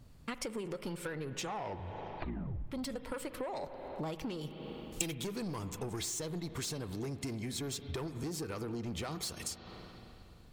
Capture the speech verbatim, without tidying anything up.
Actively looking for a new job. Into the perfect role, like me. In a given month, over seventy percent of LinkedIn users don't visit other leading job sites.